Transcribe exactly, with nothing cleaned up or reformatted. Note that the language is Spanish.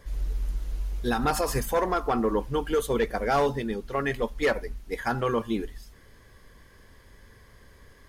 La masa se forma cuando los núcleos sobrecargados de neutrones los pierden, dejándolos libres.